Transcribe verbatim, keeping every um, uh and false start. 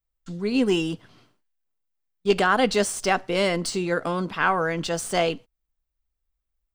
really, you got to just step into your own power and just say,